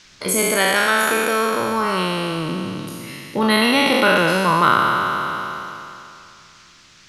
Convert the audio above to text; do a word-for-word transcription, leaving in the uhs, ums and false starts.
Se trata más que todo como de una niña que perdió a su mamá.